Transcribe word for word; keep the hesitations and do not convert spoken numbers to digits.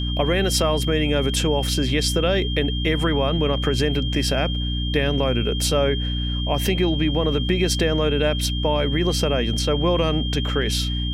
I ran a sales meeting over two offices yesterday, and everyone, when I presented this app, downloaded it. So I think it will be one of the biggest downloaded apps by real estate agents. So well done to Chris.